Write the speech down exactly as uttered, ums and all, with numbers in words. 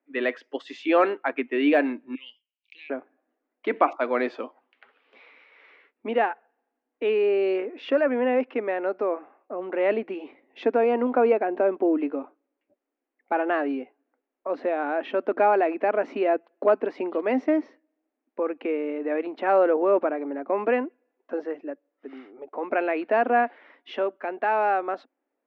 de la exposición a que te digan no. Claro. ¿Qué pasa con eso? Mira, eh, yo la primera vez que me anoto a un reality, yo todavía nunca había cantado en público. Para nadie. O sea, yo tocaba la guitarra hacía cuatro o cinco meses, porque de haber hinchado los huevos para que me la compren. Entonces la, me compran la guitarra, yo cantaba más